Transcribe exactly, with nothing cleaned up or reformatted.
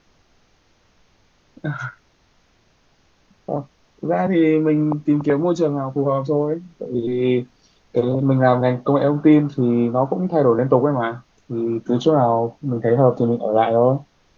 Ờ, thực ra thì mình tìm kiếm môi trường nào phù hợp thôi, tại vì cái mình làm ngành công nghệ thông tin thì nó cũng thay đổi liên tục ấy mà, thì cứ chỗ nào mình thấy hợp thì mình ở lại thôi.